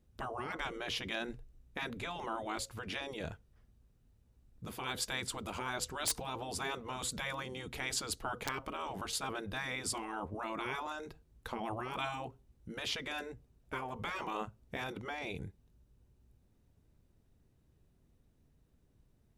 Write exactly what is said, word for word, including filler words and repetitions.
Baraga, Michigan, and Gilmer, West Virginia. The five states with the highest risk levels and most daily new cases per capita over seven days are Rhode Island, Colorado, Michigan, Alabama, and Maine.